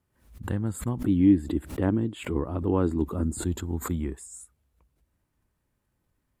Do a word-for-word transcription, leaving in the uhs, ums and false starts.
They must not be used if damaged or otherwise look unsuitable for use.